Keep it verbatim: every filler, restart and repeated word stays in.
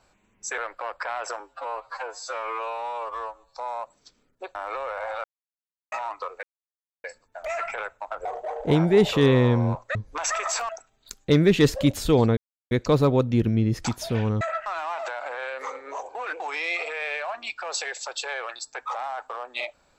si era un po' a casa, un po' a casa loro, un po'... Allora era il mondo, perché era come... E invece... Ma Schizzona... E invece Schizzona, che cosa può dirmi di Schizzona? No, guarda, ehm, lui eh, ogni cosa che faceva, ogni spettacolo, ogni...